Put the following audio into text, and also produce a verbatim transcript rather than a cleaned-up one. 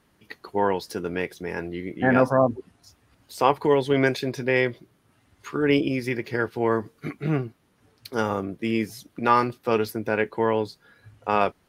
corals to the mix, man. You, you yeah, no problem. Soft corals we mentioned today, pretty easy to care for. um, these non-photosynthetic corals, uh,